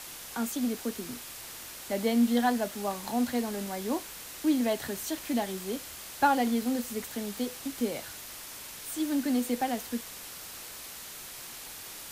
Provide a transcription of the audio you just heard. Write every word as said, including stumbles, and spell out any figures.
ainsi que des protéines. L'A D N viral va pouvoir rentrer dans le noyau, où il va être circularisé par la liaison de ses extrémités I T R. Si vous ne connaissez pas la structure